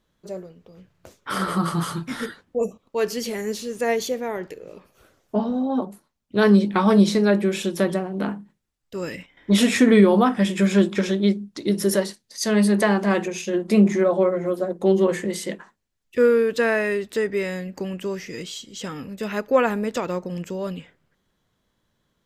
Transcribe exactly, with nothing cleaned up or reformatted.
在伦敦。我我之前是在谢菲尔德。哦，那你然后你现在就是在加拿大，对。你是去旅游吗？还是就是就是一一直在相当于是加拿大就是定居了，或者说在工作学习啊？就是在这边工作学习，想就还过来还没找到工作呢。